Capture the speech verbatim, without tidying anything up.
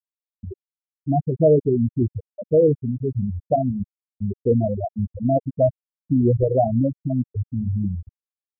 Más allá de que incluso a todos los que nosotros estamos en el tema de la informática, sí es verdad, no están conscientes.